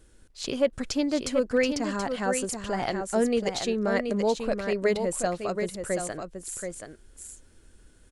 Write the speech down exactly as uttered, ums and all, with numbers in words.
She had pretended to agree to Harthouse's plan, only that she might the more quickly rid herself of his presence.